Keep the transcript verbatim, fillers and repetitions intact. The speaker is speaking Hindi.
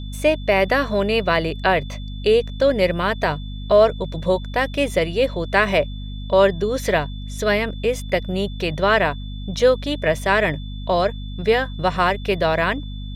से पैदा होने वाले अर्थ, एक तो निर्माता, और उपभोक्ता के ज़रिए होता है, और दूसरा, स्वयं इस तकनीक के द्वारा, जो कि प्रसारण, और व्य वहार के दौरान